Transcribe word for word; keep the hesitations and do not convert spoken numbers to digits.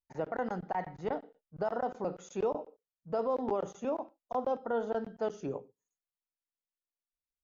d'aprenentatge, de reflexió, d'avaluació o de presentació.